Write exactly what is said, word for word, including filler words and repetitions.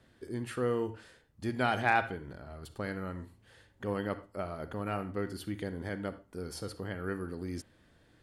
Intro did not happen. Uh, I was planning on going up, uh, going out on a boat this weekend and heading up the Susquehanna River to Lee's.